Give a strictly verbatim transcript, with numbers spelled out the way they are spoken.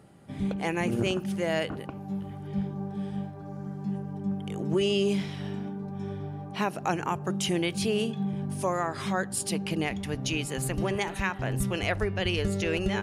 And I think that we have an opportunity for our hearts to connect with Jesus. And when that happens, when everybody is doing that,